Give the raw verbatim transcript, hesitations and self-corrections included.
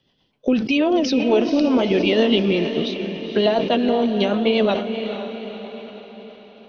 Cultivan en sus huertos la mayoría de alimentos: plátano, ñame, batata.